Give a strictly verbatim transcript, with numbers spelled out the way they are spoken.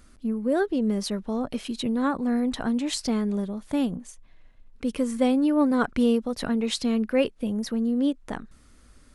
You will be miserable if you do not learn to understand little things, because then you will not be able to understand great things when you meet them.